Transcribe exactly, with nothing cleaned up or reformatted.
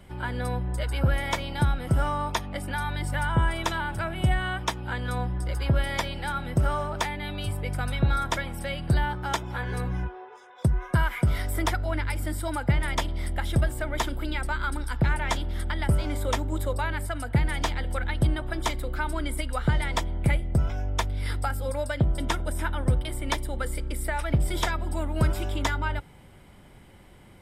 I know they be waiting on me though. It's not me shy in my career. I know they be waiting on me though. Enemies becoming my friends, fake love. I know. Sun taɓo na ai sun so magana ne. Gashi ban san rashin kunya ba a min a ƙara ne. Allah sai ni so rubuto ba na son magana ne. Alƙur'an in na kwance to kamo ni zai wahala ne. Kai ba tsoro bane in durƙusa an roƙe su ne to ba su isa bane. Sun sha bugun ruwan ciki na malam.